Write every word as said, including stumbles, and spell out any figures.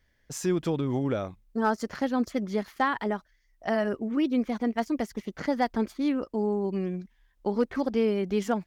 C'est autour de vous, là. Non, c'est très gentil de dire ça. Alors, euh, oui, d'une certaine façon, parce que je suis très attentive au, au retour des, des gens.